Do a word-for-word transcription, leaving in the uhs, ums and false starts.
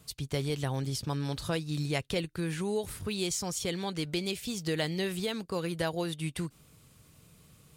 Hospitalier de l'arrondissement de Montreuil il y a quelques jours, fruit essentiellement des bénéfices de la neuvième corrida rose du Touquet.